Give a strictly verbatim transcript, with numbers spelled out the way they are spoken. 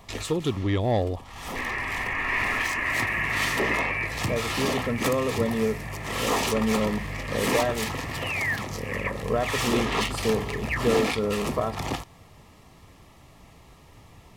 So did we all. Yeah, the fuel control when you uh, when you um, uh, drive uh, rapidly, it's, uh, it goes uh, fast.